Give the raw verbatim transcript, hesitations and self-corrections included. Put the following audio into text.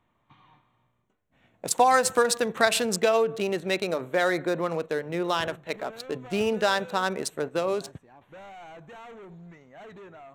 As far as first impressions go, Dean is making a very good one with their new line of pickups. The Dean Dime Time is for those